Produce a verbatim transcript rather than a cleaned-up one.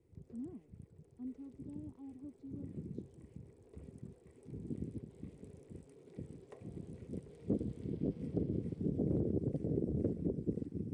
No. Until today, I had hoped you were a Christian.